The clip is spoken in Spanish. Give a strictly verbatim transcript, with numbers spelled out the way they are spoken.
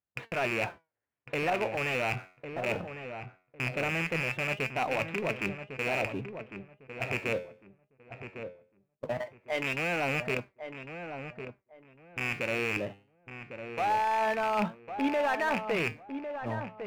Australia. El lago Onega. El lago Onega. Sinceramente me suena que está o aquí o aquí. Llegar aquí. Así que... Así que... En ninguna de las dos que yo... En ninguna de las dos que yo... Increíble. Increíble. Bueno, y me ganaste. Y me ganaste.